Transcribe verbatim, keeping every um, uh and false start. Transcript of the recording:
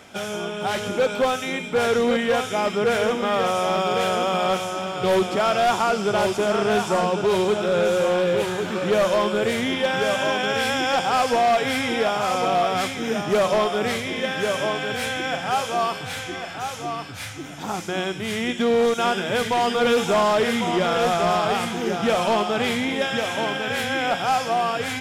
حک بکنید به روی قبر من نوکر حضرت رضا بوده یه عمری هواییم یه عمری هوا همه میدونن امام رضاییم یه عمری هواییم